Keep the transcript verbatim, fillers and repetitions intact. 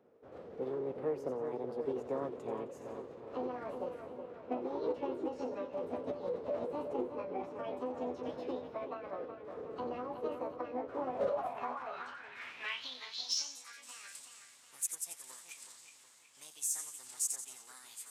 The only personal items are these dog tags. Analysis. Remaining transmission records indicate the resistance members were attempting to retreat for battle. Analysis of final coordinates complete. Marking locations on map. Let's go take a look. Maybe some of them will still be alive.